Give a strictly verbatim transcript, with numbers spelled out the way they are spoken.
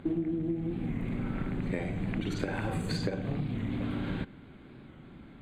Okay, just a half step.